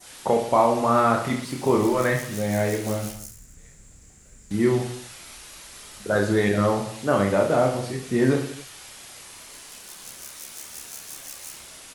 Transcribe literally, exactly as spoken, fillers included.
copar uma tríplice coroa, né? Ganhar aí uma Rio, Brasileirão. Não, ainda dá, com certeza.